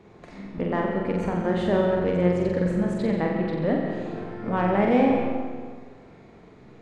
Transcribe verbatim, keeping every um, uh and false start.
പിള്ളേർക്കൊക്കെ ഒരു സന്തോഷമാവുമെന്ന് വിചാരിച്ചൊരു Christmas tree ഉണ്ടാക്കിയിട്ടുണ്ട്. വളരെ